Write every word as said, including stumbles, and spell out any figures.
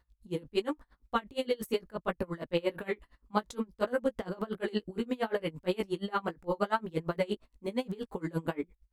இருப்பினும், பட்டியலில் சேர்க்கப்பட்டுள்ள பெயர்கள் மற்றும் தொடர்புத் தகவல்களில் உரிமையாளரின் பெயர் இல்லாமல் போகலாம் என்பதை நினைவில் கொள்ளுங்கள்.